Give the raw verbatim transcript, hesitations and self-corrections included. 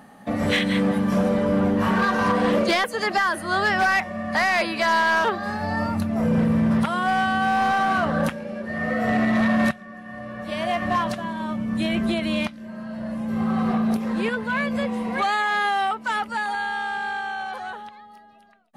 Dance with the bounce a little bit more. There you go. Oh! Get it, Popo. Get it, get it. You learned the trick. Whoa, Popo.